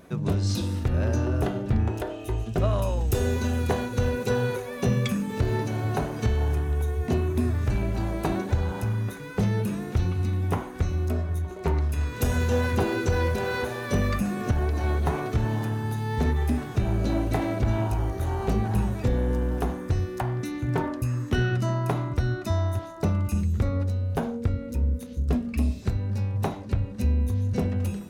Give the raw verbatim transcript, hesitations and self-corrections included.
It was fair. Oh.